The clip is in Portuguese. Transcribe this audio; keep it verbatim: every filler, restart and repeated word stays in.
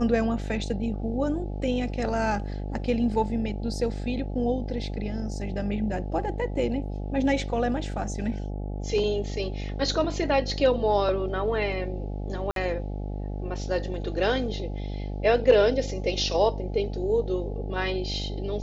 quando é uma festa de rua, não tem aquela, aquele envolvimento do seu filho com outras crianças da mesma idade. Pode até ter, né? Mas na escola é mais fácil, né? Sim, sim. Mas como a cidade que eu moro não é, não é uma cidade muito grande, é grande, assim, tem shopping, tem tudo, mas não